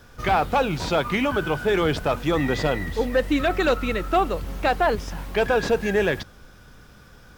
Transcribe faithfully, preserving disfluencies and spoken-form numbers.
Catalsa, kilómetro cero, estación de Sants. Un vecino que lo tiene todo. Catalsa. Catalsa tiene la